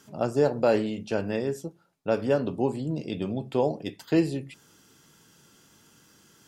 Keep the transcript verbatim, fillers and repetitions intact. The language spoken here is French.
azerbaïdjanaise, la viande bovine et de mouton est très utilisée.